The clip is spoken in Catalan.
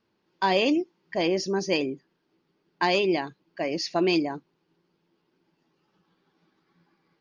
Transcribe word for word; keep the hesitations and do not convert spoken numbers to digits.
A ell, que és mesell; a ella, que és femella.